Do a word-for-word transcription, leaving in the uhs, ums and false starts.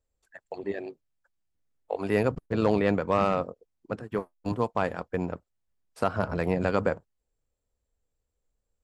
ผมเรียนผมเรียนก็เป็นโรงเรียนแบบว่ามัธยมทั่วไปครับเป็นแบบสหะอะไรเงี้ยแล้วก็แบบ